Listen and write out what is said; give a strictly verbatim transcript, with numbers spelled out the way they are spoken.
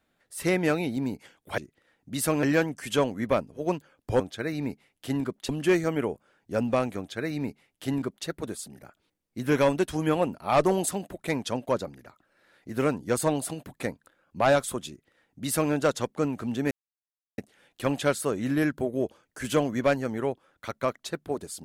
세 명이 이미 미성년령 규정 위반 혹은 경찰에 이미 긴급 범죄 혐의로 연방경찰에 이미 긴급 체포됐습니다. 이들 가운데 두 명은 아동 성폭행 전과자입니다. 이들은 여성 성폭행, 마약 소지, 미성년자 접근 금지 및 경찰서 일일 보고 규정 위반 혐의로 각각 체포됐습니다.